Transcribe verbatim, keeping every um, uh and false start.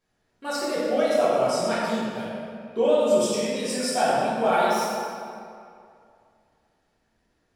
Mas que depois da próxima quinta, todos os times estarão iguais.